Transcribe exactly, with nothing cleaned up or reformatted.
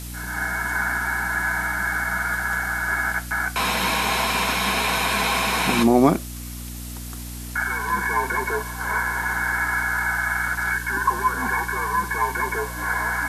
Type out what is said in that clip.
One moment.